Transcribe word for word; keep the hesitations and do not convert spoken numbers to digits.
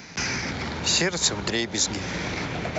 сердце вдребезги.